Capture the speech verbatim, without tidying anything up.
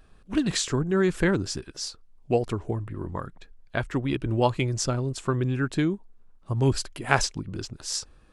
"What an extraordinary affair this is," Walter Hornby remarked, after we had been walking in silence for a minute or two. "A most ghastly business."